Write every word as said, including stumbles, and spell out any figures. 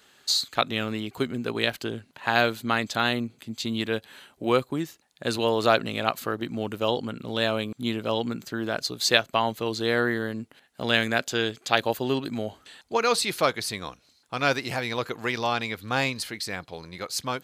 cut down on the equipment that we have to have, maintain, continue to work with, as well as opening it up for a bit more development, allowing new development through that sort of South Barnfells area and allowing that to take off a little bit more. What else are you focusing on? I know that you're having a look at relining of mains, for example, and you've got smoke